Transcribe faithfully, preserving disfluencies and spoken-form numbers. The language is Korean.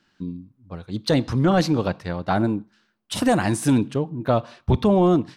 음, 뭐랄까 입장이 분명하신 것 같아요. 나는 최대한 안 쓰는 쪽. 그러니까 보통은